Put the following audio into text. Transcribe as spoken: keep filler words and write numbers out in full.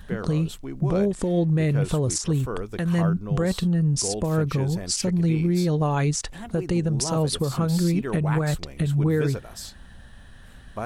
We would, both old men fell asleep, and then Breton and Spargo and suddenly chickadees. realized and that they themselves were hungry and wet and weary.